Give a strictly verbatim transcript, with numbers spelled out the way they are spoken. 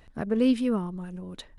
I believe you are, my lord.